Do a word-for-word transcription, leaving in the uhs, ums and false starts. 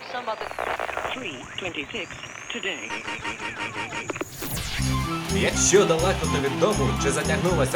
Some other three twenty-six today. Якщо далеко невідомо, чи затягнулася